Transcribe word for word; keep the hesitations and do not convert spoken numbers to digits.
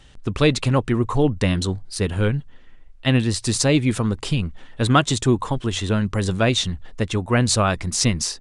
"The pledge cannot be recalled, damsel," said Herne, "and it is to save you from the king, as much as to accomplish his own preservation, that your grandsire consents."